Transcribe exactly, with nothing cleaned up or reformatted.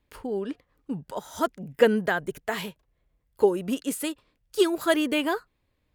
پھول بہت گندا دکھتا ہے۔ کوئی بھی اسے کیوں خریدے گا؟